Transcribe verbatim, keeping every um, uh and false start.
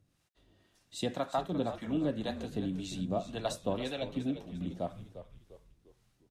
Si è trattato della più lunga diretta televisiva della storia della tivù pubblica.